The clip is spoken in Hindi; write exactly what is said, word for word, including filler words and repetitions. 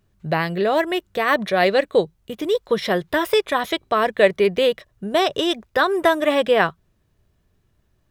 बैंगलोर में कैब ड्राइवर को इतनी कुशलता से ट्रैफिक पार करते देख मैं एकदम दंग रह गया!